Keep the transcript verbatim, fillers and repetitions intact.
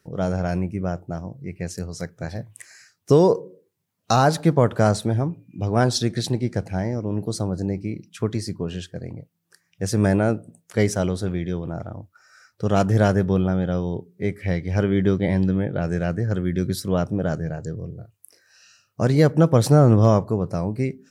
राधा रानी की बात ना हो, ये कैसे हो सकता है। तो आज के पॉडकास्ट में हम भगवान श्री कृष्ण की कथाएं और उनको समझने की छोटी सी कोशिश करेंगे। जैसे मैं ना कई सालों से वीडियो बना रहा हूँ, तो राधे राधे बोलना मेरा वो एक है कि हर वीडियो के एंड में राधे राधे, हर वीडियो की शुरुआत में राधे राधे बोलना। और ये अपना पर्सनल अनुभव आपको बताऊं कि